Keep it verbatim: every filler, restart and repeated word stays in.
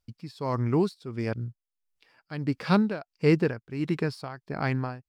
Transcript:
die Sorgen loszuwerden. Ein bekannter älterer Prediger sagte einmal: